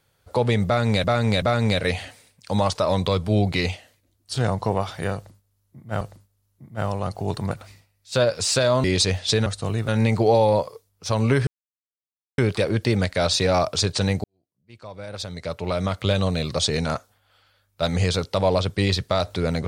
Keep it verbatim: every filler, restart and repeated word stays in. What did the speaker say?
kovin banger, banger, bangeri omasta on toi Boogie. Se on kova ja me, me ollaan kuultu meidän. Se, se on biisi. Siinä on, niin kuin oo, se on lyhyt ja ytimekäs ja sitten se niin kuin vikaverse, mikä tulee McLennonilta siinä, tai mihin se tavallaan se biisi päättyy ennen kuin